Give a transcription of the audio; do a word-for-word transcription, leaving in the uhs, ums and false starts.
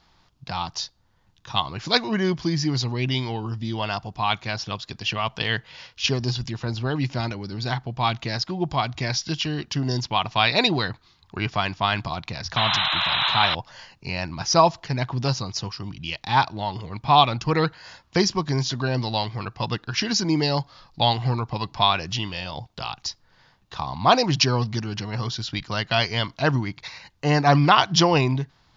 dot com. If you like what we do, please leave us a rating or review on Apple Podcasts. It helps get the show out there. Share this with your friends wherever you found it, whether it was Apple Podcasts, Google Podcasts, Stitcher, TuneIn, Spotify, anywhere where you find fine podcast content. You can find Kyle and myself. Connect with us on social media at Longhorn Pod on Twitter, Facebook, and Instagram, The Longhorn Republic, or shoot us an email, longhornrepublicpod at gmail dot com. My name is Gerald Goodridge. I'm your host this week, like I am every week, and I'm not joined